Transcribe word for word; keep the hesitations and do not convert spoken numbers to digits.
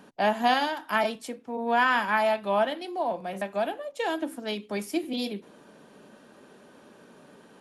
Aham, aí tipo, ah, aí agora animou, mas agora não adianta. Eu falei, pois se vire.